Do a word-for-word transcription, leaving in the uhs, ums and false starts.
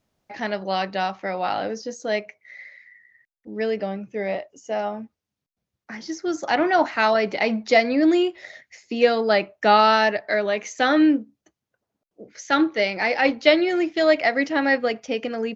kind of logged off for a while. I was just like really going through it. So I just was, I don't know how I did. I genuinely feel like God or like some something. I, I genuinely feel like every time I've like taken a leap